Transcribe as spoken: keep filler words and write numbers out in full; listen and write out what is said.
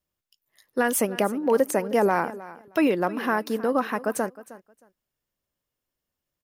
爛成咁冇得整㗎喇，不如諗下見到個客嗰陣